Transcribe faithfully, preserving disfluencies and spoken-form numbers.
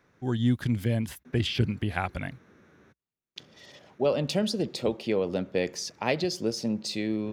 were you convinced they shouldn't be happening? Well, in terms of the Tokyo Olympics, I just listened to